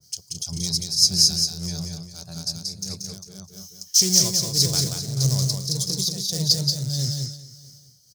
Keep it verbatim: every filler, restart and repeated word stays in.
조금 정리해서 말씀을 나누면 생각이 들었고요. 취미 업체들이 많이 만든 건 어쨌든 소비자 입장에서는